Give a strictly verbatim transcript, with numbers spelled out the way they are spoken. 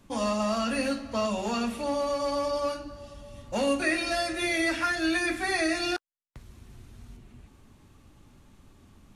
وبالذي حل في